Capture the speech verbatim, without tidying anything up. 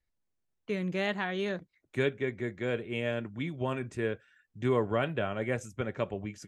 Doing good. How are you? Good, good, good, good. And we wanted to do a rundown. I guess it's been a couple of weeks